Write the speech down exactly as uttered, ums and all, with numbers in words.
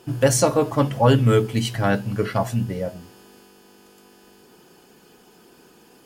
bessere Kontrollmöglichkeiten geschaffen werden.